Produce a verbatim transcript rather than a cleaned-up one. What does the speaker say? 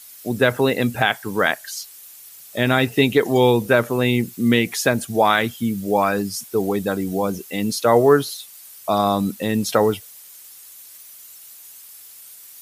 will definitely impact Rex. And I think it will definitely make sense why he was the way that he was in Star Wars. Um, in Star Wars